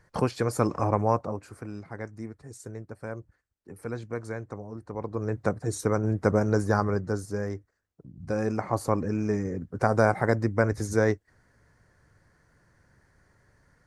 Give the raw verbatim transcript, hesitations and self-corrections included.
تخش مثلا الاهرامات او تشوف الحاجات دي، بتحس ان انت فاهم فلاش باك، زي انت ما قلت برضو، ان انت بتحس بقى ان انت بقى الناس دي عملت ده ازاي، ده ايه اللي حصل، ايه اللي بتاع ده، الحاجات دي اتبنت ازاي.